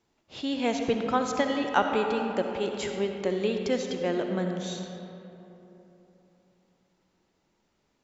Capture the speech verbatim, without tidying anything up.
He has been constantly updating the page with the latest developments.